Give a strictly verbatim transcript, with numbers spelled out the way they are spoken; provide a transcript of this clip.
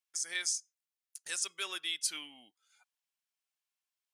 his his ability to